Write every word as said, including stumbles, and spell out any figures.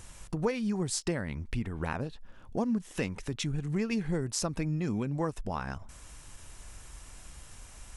The way you were staring, Peter Rabbit, one would think that you had really heard something new and worthwhile.